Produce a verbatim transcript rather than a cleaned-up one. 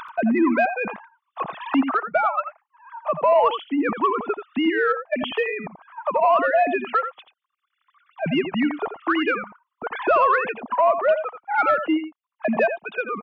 Abolish the influence of fear and shame, of honor and interest, and the abuse of freedom, accelerated the progress of anarchy and despotism.